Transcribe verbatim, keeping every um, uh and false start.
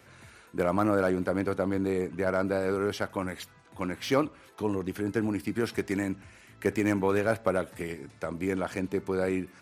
de la mano del Ayuntamiento también de, de Aranda de Duero, esa conex, conexión con los diferentes municipios que tienen, que tienen bodegas para que también la gente pueda ir